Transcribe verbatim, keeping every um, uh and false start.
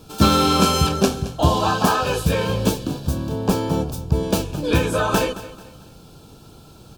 On va pas rester les oreilles.